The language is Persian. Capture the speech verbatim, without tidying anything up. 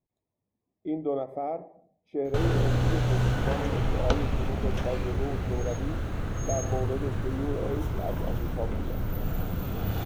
این دو نفر چهره اصلی پشتیبان ادعای جنوب کاجلو و شوروی در مورد شیوع ایدز از آمریکا بودند.